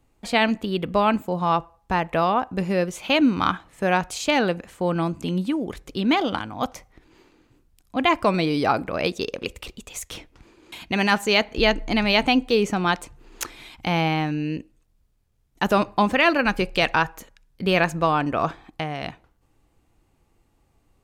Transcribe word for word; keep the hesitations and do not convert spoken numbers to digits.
skärmtid barn får ha per dag behövs hemma för att själv få någonting gjort emellanåt. Och där kommer ju jag då är jävligt kritisk. Nej men alltså jag, jag, nej men jag tänker ju som att, eh, att om, om föräldrarna tycker att deras barn då eh,